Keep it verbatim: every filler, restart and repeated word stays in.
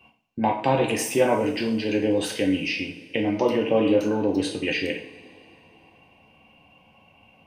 Ma pare che stiano per giungere dei vostri amici, e non voglio toglier loro questo piacere.